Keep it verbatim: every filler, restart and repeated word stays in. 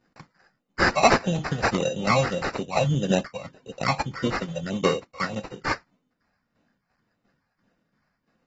After intermediate allows us to widen the network without increasing the number of parameters.